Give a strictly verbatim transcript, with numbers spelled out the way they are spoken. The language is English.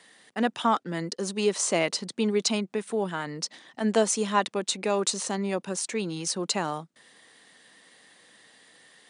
An apartment, as we have said, had been retained beforehand, and thus he had but to go to Signor Pastrini's hotel.